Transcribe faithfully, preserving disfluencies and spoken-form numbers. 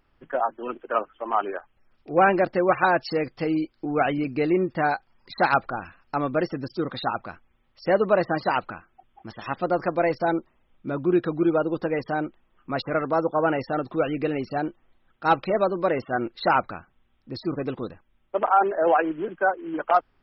ka ah dowladda federaalka Soomaaliya. waan gartay waxaad sheegtay wacyigelinta shacabka ama barista dastuurka shacabka seed u baraysaan shacabka ma saxaafadaad ka baraysaan ma guri ka guri baad ugu tagaysaan ma shirar baad u qabanaysaan oo ku wacyigelinaysaan qaabkee baad u baraysaan shacabka dastuurka dalkooda dabcan wacyigelinta iyo qaab